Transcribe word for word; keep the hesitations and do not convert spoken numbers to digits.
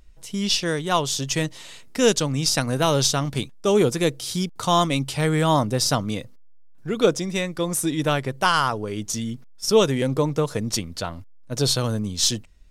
T 恤、钥匙圈，各种你想得到的商品都有这个 Keep calm and carry on 在上面。如果今天公司遇到一个大危机，所有的员工都很紧张，那这时候呢，你是